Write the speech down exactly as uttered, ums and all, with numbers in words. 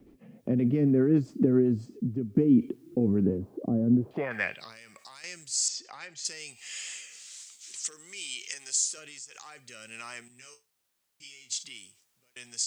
And again, there is there is debate over this. I understand that. I am I am I am saying, for me, in the studies that I've done, and I am no P H D, but in the